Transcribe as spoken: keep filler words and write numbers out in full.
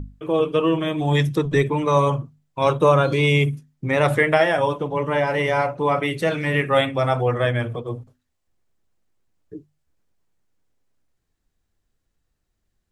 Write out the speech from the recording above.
को जरूर मैं मूवीज तो देखूंगा। और और तो और अभी मेरा फ्रेंड आया, वो तो बोल रहा है अरे यार तू अभी चल मेरी ड्राइंग बना, बोल रहा है मेरे को तो।